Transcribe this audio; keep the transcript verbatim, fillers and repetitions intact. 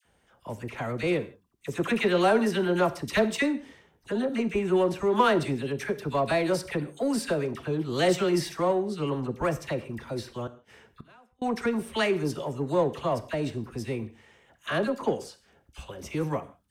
of the Caribbean. If the cricket alone isn't enough to tempt you, then let me be the one to remind you that a trip to Barbados can also include leisurely strolls along the breathtaking coastline, mouth-watering flavours of the world-class Bajan cuisine, and, of course, plenty of rum.